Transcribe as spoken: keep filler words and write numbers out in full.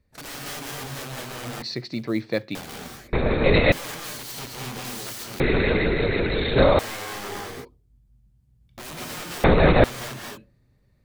sixty-three fifty.